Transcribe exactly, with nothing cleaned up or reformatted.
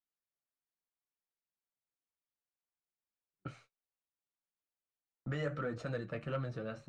Ve, y aprovechando ahorita que lo mencionaste.